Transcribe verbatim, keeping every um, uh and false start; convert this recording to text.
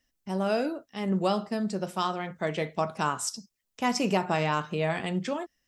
Hello and welcome to the Fathering Project podcast. Kati Gapayar here, and join